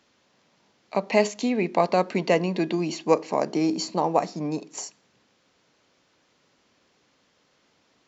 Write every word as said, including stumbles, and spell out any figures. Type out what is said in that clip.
a pesky reporter pretending to do his work for a day is not what he needs